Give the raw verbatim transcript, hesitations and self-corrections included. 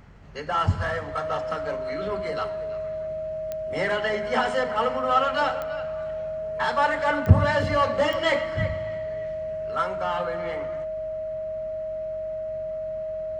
දෙදාස් නවය මොකක්ද අත්සන් කරපු යුසෝ කියලා. මේ රටේ ඉතිහාසයේ කලමුණු වලට ඇමරිකන් පුරවැසියෝ දෙන්නෙක් ලංකාව වෙනුවෙන්